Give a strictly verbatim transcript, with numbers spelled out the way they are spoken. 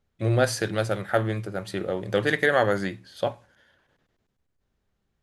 ممثل مثلا حابب انت تمثيله قوي، انت قلت لي كريم عبد العزيز صح؟